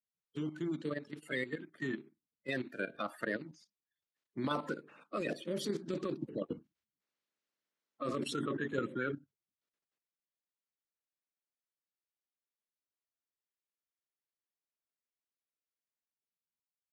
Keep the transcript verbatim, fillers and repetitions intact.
do que o teu anti-fragger que entra à frente, mata. Aliás, vamos ser de outra forma. Estás a perceber o que eu quero dizer?